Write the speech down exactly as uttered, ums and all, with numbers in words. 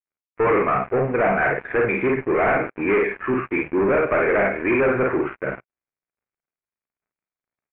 Forma un gran arc semicircular i és sostinguda per grans bigues de fusta.